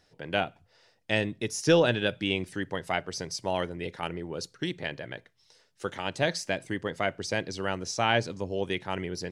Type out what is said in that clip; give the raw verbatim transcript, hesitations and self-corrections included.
opened up. And it still ended up being three point five percent smaller than the economy was pre-pandemic. For context, that three point five percent is around the size of the hole the economy was in